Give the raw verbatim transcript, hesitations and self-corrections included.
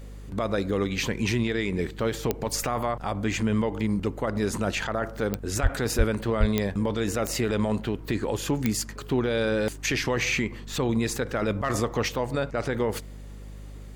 badań geologiczno-inżynieryjnych. To jest to podstawa, abyśmy mogli dokładnie znać charakter, zakres, ewentualnie modelizację remontu tych osuwisk, które w przyszłości są niestety, ale bardzo kosztowne, dlatego w